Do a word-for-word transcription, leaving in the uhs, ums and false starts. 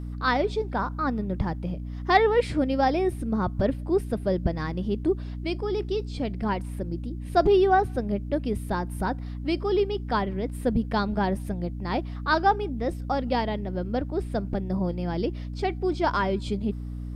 आयोजन का आनंद उठाते हैं। हर वर्ष होने वाले इस महापर्व को सफल बनाने हेतु वेकोली की छठ घाट समिति, सभी युवा संगठनों के साथ साथ वेकोली में कार्यरत सभी कामगार संगठनाएं आगामी दस और ग्यारह नवंबर को संपन्न होने वाले छठ पूजा आयोजन हेतु